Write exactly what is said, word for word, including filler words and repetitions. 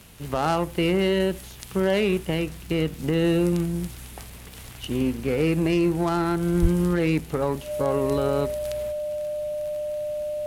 While fits, pray take it due. She gave me one reproachful look.